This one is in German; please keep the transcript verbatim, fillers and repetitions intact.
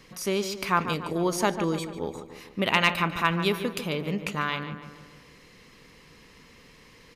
neunzehnhundertneunundneunzig kam ihr großer Durchbruch mit einer Kampagne für Calvin Klein.